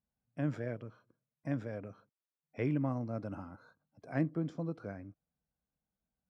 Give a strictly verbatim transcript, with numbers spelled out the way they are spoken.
En verder en verder, helemaal naar Den Haag, het eindpunt van de trein.